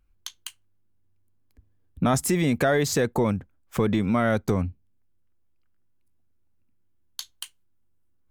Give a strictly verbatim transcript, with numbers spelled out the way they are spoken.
Na Stephen carry second for the marathon.